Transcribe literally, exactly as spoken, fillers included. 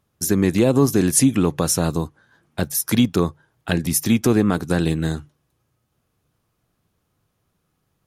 desde mediados del siglo pasado, adscrito al distrito de Magdalena.